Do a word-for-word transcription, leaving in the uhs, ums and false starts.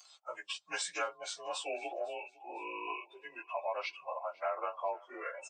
Hani gitmesi gelmesi nasıl olur onu e, dediğim gibi tam araştırmadım. Hani nereden kalkıyor, en